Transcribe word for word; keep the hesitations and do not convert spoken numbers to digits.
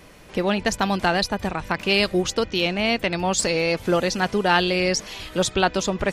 Qué bonita está montada esta terraza, qué gusto tiene, tenemos eh, flores naturales, los platos son preciosos.